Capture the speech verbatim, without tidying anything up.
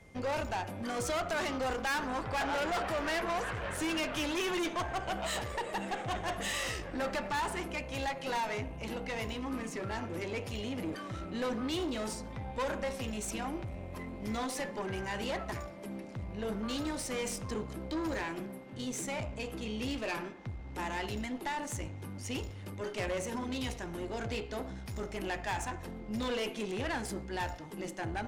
Engorda, nosotros engordamos cuando los comemos sin equilibrio. Lo que pasa es que aquí la clave es lo que venimos mencionando, el equilibrio. Los niños, por definición, no se ponen a dieta. Los niños se estructuran y se equilibran para alimentarse, ¿sí? Porque a veces un niño está muy gordito porque en la casa no le equilibran su plato, le están dando